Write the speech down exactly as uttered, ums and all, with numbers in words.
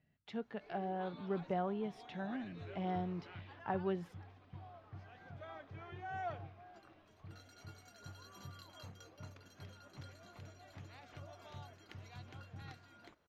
took a rebellious turn, and I was